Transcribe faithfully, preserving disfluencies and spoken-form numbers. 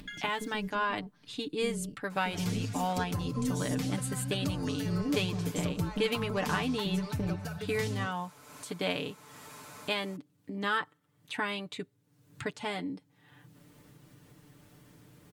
As my God, He is providing me all I need to live and sustaining me day to day, giving me what I need here and now, today, and not trying to pretend